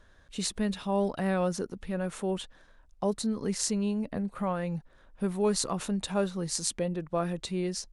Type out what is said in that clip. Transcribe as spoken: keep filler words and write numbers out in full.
She spent whole hours at the pianoforte, alternately singing and crying, her voice often totally suspended by her tears.